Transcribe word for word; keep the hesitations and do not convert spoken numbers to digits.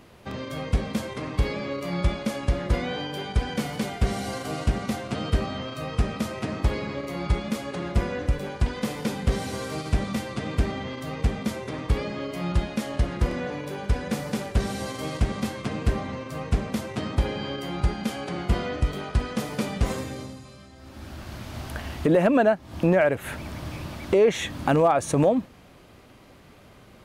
اللي يهمنا نعرف ايش انواع السموم